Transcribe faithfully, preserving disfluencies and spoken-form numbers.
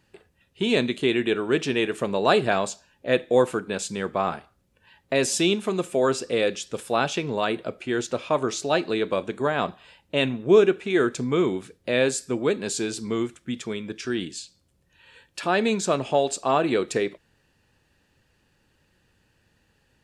He indicated it originated from the lighthouse at Orfordness nearby. As seen from the forest edge, the flashing light appears to hover slightly above the ground, and would appear to move as the witnesses moved between the trees. Timings on Halt's audio tape